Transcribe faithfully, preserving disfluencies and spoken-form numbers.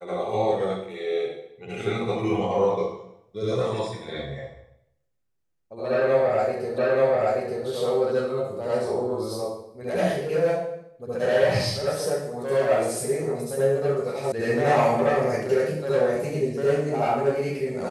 على مهارك، آه، من خلال تطوير مهاراتك. ده ده خلاص الكلام يعني. الله ينور عليك، الله ينور عليك يا باشا، هو ده اللي انا كنت عايز اقوله بالظبط من الاخر كده. ما تريحش نفسك وتقعد على السرير ومستني درجه الحراره، لانها عمرها ما هتجيلك انت لو هتيجي للتاني اللي عمال يجري من